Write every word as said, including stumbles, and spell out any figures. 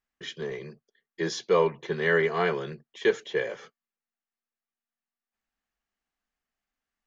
English name is spelled Canary Island Chiffchaff.